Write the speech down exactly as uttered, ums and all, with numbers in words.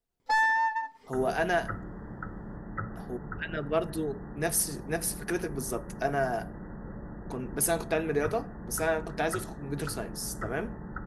هو انا هو انا برضو نفس نفس فكرتك بالظبط. انا كنت بس انا كنت علمي رياضه، بس انا كنت عايز ادخل كمبيوتر ساينس، تمام.